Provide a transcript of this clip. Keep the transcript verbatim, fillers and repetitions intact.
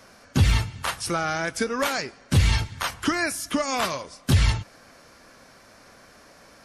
Slide to the right. Crisscross.